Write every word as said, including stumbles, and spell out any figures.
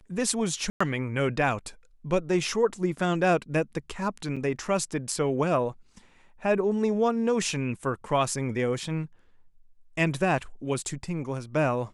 This was charming, no doubt, but they shortly found out that the captain they trusted so well had only one notion for crossing the ocean, and that was to tingle his bell.